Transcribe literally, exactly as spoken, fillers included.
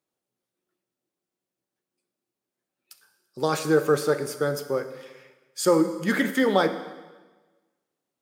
I lost you there for a second, Spence, but so you can feel my